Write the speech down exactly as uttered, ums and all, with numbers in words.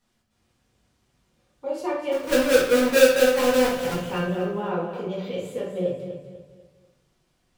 Oes angen allan o'r law cyn i chi symud.